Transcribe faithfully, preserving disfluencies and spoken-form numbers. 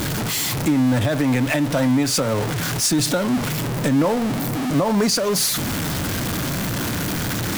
in having an anti-missile system, and no, no missiles